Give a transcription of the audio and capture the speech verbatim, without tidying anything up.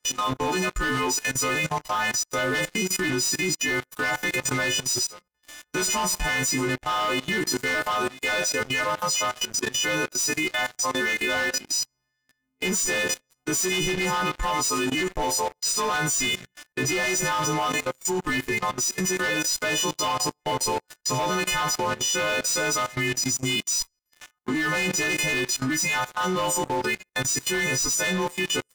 non-linear preloads and serving more clients directly through the city's geographic information system. This transparency will empower you to verify the legality of nearby constructions, ensure that the city acts on irregularities. Instead, the city hid behind the promise of a new portal, still unseen. The D A is now demanding a full briefing on this integrated spatial data portal to hold an accountable and ensure it serves our community's needs. We remain dedicated to rooting out unlawful building and securing a sustainable future